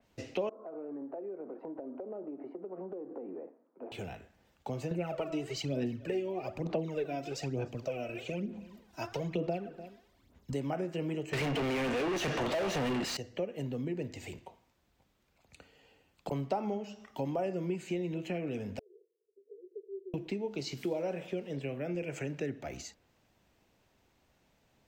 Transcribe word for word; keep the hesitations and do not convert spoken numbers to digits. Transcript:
El sector agroalimentario representa en torno al diecisiete por ciento del P I B regional. Concentra una parte decisiva del empleo, aporta uno de cada tres euros exportados a la región, hasta un total de más de tres mil ochocientos millones de euros exportados en el sector en dos mil veinticinco. Contamos con más de dos mil cien industrias agroalimentarias, productivo que sitúa a la región entre los grandes referentes del país.